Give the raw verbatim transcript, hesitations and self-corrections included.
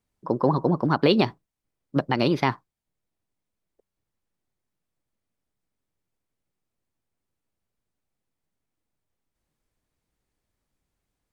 cũng cũng cũng cũng hợp lý nha. B- bạn nghĩ như sao?